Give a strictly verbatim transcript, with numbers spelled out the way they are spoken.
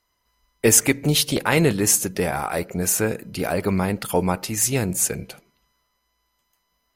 Es gibt nicht die eine Liste der Ereignisse, die allgemein traumatisierend sind.